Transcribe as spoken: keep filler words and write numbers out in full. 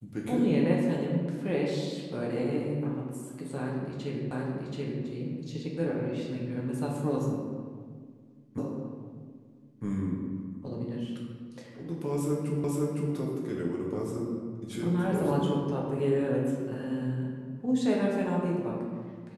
Onun Peki. yerine efendim fresh böyle rahat, güzel, içerikler içebileceğim içecekler arayışına giriyorum. Mesela Frozen Hmm. olabilir. O da bazen çok bazen çok tatlı geliyor bana. Bazen içerim Ama her zaman çok fazla. tatlı geliyor, evet. Ee, bu şeyler fena değil bak.